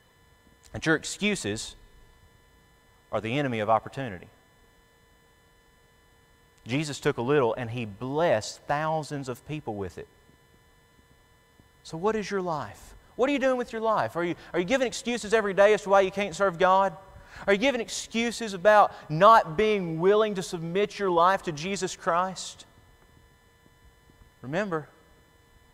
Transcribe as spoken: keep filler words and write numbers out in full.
And your excuses are the enemy of opportunity. Jesus took a little and He blessed thousands of people with it. So what is your life? What are you doing with your life? Are you, are you giving excuses every day as to why you can't serve God? Are you giving excuses about not being willing to submit your life to Jesus Christ? Remember,